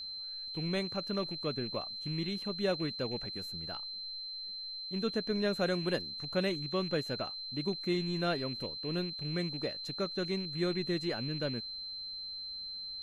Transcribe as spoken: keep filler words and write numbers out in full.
동맹 파트너 국가들과 긴밀히 협의하고 있다고 밝혔습니다. 인도태평양 사령부는 북한의 이번 발사가 미국 개인이나 영토 또는 동맹국에 즉각적인 위협이 되지 않는다면